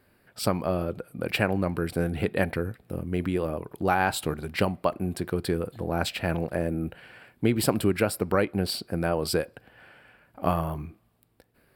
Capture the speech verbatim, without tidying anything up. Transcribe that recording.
some uh, the channel numbers, and then hit enter, uh, maybe uh, last or the jump button to go to the last channel, and maybe something to adjust the brightness, and that was it. Um,